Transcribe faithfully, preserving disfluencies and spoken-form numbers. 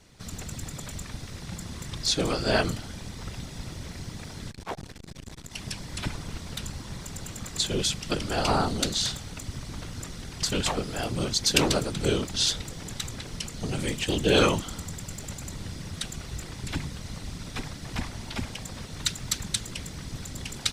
Two of them. Two split mail armors. Two split mail boots. Two leather boots. One of each will do.